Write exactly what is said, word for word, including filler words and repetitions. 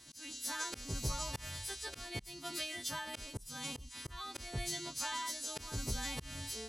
Three times in a row. Such a funny thing for me to try to explain. How I'm feeling and my pride is the one to blame.